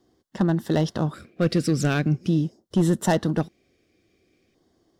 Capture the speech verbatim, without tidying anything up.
kann man vielleicht auch heute so sagen, die diese Zeitung doch